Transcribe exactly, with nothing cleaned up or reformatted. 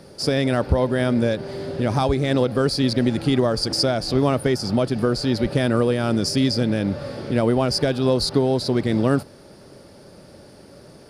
saying in our program that, you know, how we handle adversity is going to be the key to our success. So we want to face as much adversity as we can early on in the season, and, you know, we want to schedule those schools so we can learn